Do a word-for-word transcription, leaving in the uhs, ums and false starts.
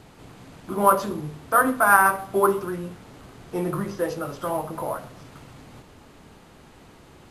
We're going to thirty-five forty-three in the Greek section of the Strong's Concordance.